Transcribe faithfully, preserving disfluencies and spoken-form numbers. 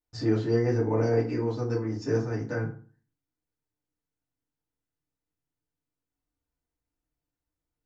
Sí, yo soy el que se pone a ver qué cosas de princesas y tal.